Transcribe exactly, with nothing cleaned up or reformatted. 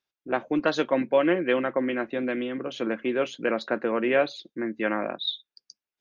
La Junta se compone de una combinación de miembros elegidos de las categorías mencionadas.